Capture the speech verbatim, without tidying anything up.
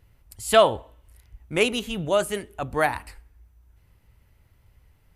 So maybe he wasn't a brat.